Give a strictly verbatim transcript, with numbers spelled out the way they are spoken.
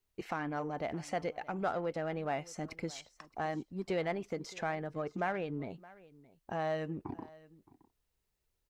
fine, I'll let it. And I said, I'm not a widow anyway, I said, because um, you're doing anything to try and avoid marrying me. Um,